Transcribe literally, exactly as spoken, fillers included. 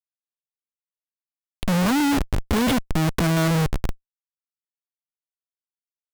Мы перепутали.